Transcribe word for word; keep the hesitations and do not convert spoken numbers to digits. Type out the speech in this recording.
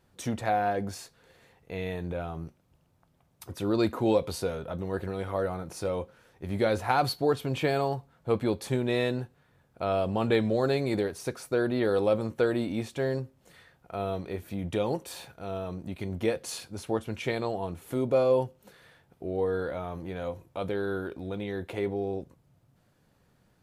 two tags, and um, it's a really cool episode. I've been working really hard on it, so if you guys have Sportsman Channel, hope you'll tune in uh, Monday morning, either at six thirty or eleven thirty Eastern. Um, if you don't, um, you can get the Sportsman Channel on Fubo or um, you know, other linear cable